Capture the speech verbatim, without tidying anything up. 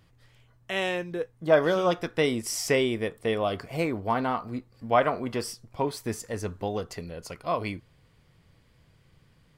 And yeah, I really he, like that they say that they like, hey, why not we? Why don't we just post this as a bulletin? That's like, oh, he